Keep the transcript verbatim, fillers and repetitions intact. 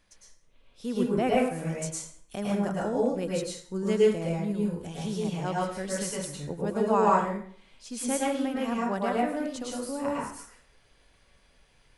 He would beg for it, and when the old witch who lived there knew that he had helped her sister over the water, she said he might have whatever he chose to ask.